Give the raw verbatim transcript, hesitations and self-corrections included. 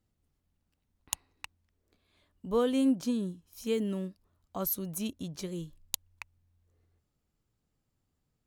Bowling jean fienu ossoudi ijiri.